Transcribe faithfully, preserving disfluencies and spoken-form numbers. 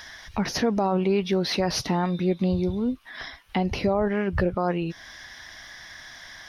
Arthur Bowley, Josiah Stamp, Budny Ewell, and Theodore Gregory.